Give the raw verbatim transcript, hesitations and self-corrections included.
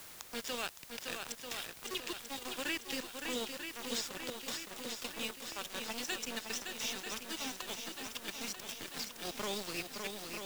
говорити про організації, написати, що важливо правовий, правовий.